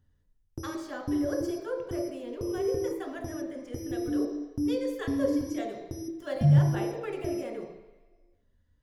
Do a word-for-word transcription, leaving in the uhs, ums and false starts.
ఆ షాపులో చెక్అవుట్ ప్రక్రియను మరింత సమర్థవంతం చేసినప్పుడు నేను సంతోషించాను, త్వరగా బయటపడగలిగాను.